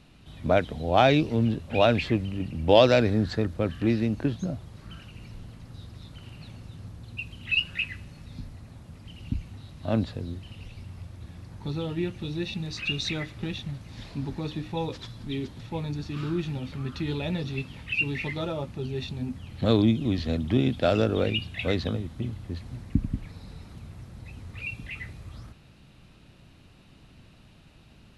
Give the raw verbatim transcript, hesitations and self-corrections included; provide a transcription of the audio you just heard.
But why one should bother himself for pleasing Krishna? Answer me. Because our real position is to serve Krishna. And because we fall, we fall in this illusion of material energy, so we forgot our position. And no, we, we shall do it, otherwise, why shall I please Krishna?